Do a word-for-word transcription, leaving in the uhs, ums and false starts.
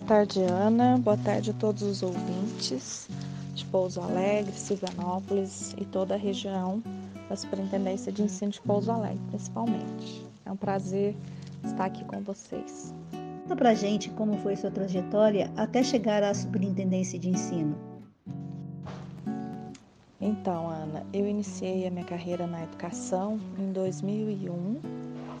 Boa tarde, Ana. Boa tarde a todos os ouvintes de Pouso Alegre, Silvianópolis e toda a região da Superintendência de Ensino de Pouso Alegre, principalmente. É um prazer estar aqui com vocês. Conta pra gente como foi sua trajetória até chegar à Superintendência de Ensino. Então, Ana, eu iniciei a minha carreira na educação em dois mil e um,